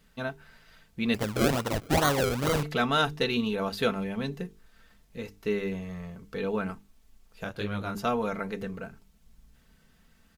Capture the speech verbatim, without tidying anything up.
mañana. Vine temprano a trabajar, mezcla, mastering y grabación, obviamente. Este, pero bueno, ya estoy medio cansado porque arranqué temprano.